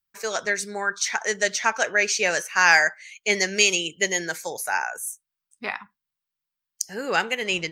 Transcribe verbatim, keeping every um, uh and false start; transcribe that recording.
I feel like there's more, cho- the chocolate ratio is higher in the mini than in the full size. Yeah. Ooh, I'm going to need to